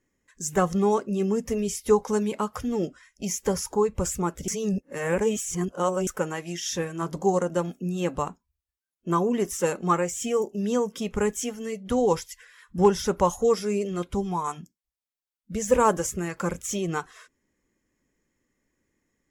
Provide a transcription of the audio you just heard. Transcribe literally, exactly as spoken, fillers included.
с давно немытыми стеклами окну и с тоской посмотреть рейсен алайска нависшее над городом небо. На улице моросил мелкий противный дождь, больше похожий на туман. Безрадостная картина.